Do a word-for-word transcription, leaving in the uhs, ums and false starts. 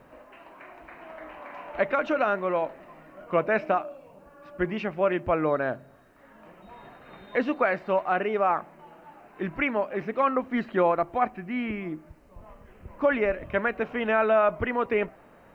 È calcio d'angolo, con la testa spedisce fuori il pallone. E su questo arriva il primo e il secondo fischio da parte di Collier, che mette fine al primo tempo.